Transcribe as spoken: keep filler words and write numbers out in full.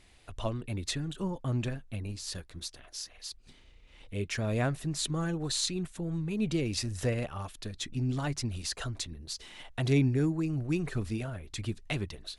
upon any terms or under any circumstances. A triumphant smile was seen for many days thereafter to enlighten his countenance, and a knowing wink of the eye to give evidence